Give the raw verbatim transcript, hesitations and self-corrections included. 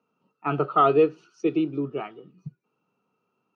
and the Cardiff City Blue Dragons.